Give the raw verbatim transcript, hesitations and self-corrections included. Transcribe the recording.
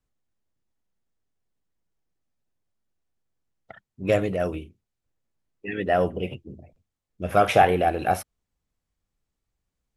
جامد قوي. جامد قوي بريكنج باد. ما اتفرجش عليه لا للاسف.